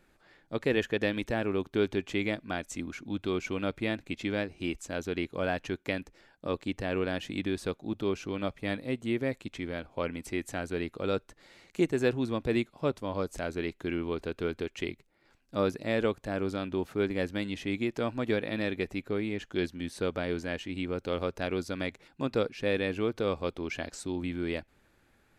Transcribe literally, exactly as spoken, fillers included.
A kereskedelmi tárolók töltöttsége március utolsó napján kicsivel hét százalék alá csökkent, a kitárolási időszak utolsó napján egy éve kicsivel harminchét százalék alatt, kétezer-húszban pedig hatvanhat százalék körül volt a töltöttség. Az elraktározandó földgáz mennyiségét a Magyar Energetikai és Közműszabályozási Hivatal határozza meg, mondta Serre Zsolt, a hatóság szóvivője.